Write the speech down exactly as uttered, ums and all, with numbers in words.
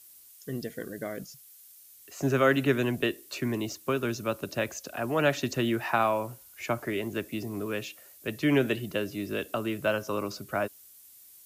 in different regards. Since I've already given a bit too many spoilers about the text, I won't actually tell you how Shakri ends up using the wish, but do know that he does use it. I'll leave that as a little surprise.